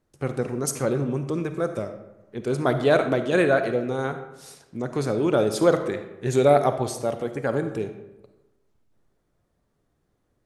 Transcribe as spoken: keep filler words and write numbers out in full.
perder runas que valen un montón de plata. Entonces maguear, maguear era, era una, una cosa dura, de suerte. Eso era apostar prácticamente.